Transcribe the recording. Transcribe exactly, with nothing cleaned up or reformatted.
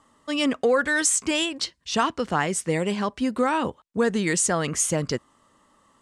million orders stage? Shopify's there to help you grow. Whether you're selling scented